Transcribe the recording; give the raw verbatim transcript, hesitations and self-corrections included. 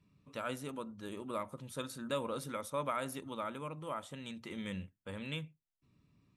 عايز يقبض يقبض على قاتل المسلسل ده، ورئيس العصابة عايز يقبض عليه برضه عشان ينتقم منه، فاهمني؟